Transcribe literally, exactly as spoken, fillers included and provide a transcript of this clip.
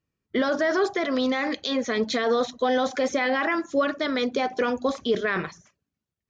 Los dedos terminan ensanchados con los que se agarran fuertemente a troncos y ramas.